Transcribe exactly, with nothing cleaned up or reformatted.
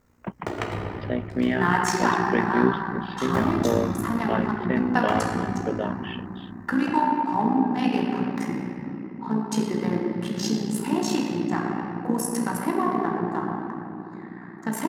Take me out was produced in Singapore by Tim Burton Productions. 그리고 범에게 붙은 헌티드된 귀신 셋이 등장. 고스트가 세 마리나 등장합니다. 자, 세